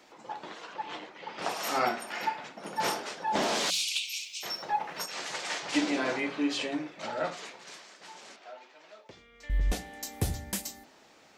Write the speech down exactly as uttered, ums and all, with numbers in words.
Alright. Give me an I V, please, Jane. Alright.